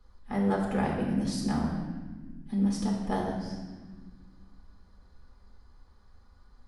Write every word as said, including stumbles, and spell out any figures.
I love driving in the snow and must have feathers.